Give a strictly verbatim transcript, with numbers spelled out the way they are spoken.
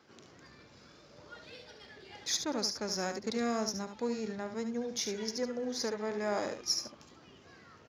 Что рассказать? Грязно, пыльно, вонючий, везде мусор валяется.